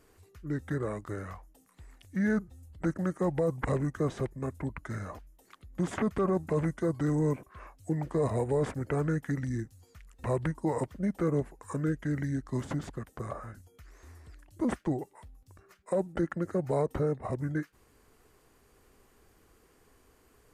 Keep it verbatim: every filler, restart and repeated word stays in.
लेकर आ गया। ये देखने का बाद भाभी का सपना टूट गया। दूसरी तरफ भाभी का देवर उनका हवास मिटाने के लिए भाभी को अपनी तरफ आने के लिए कोशिश करता है। दोस्तों अब देखने का बात है भाभी ने